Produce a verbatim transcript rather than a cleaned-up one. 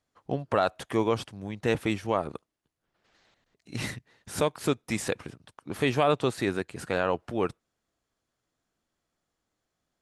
Um prato que eu gosto muito é a feijoada. E- Só que se eu te disser, por exemplo, feijoada estou acesa aqui, se calhar ao Porto.